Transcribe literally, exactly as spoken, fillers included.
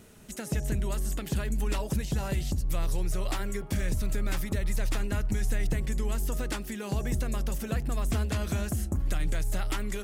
Ist das jetzt, denn du hast es beim Schreiben wohl auch nicht leicht? Warum so angepisst und immer wieder dieser Standardmist? Ich denke, du hast so verdammt viele Hobbys, dann mach doch vielleicht mal was anderes. Dein bester Angriff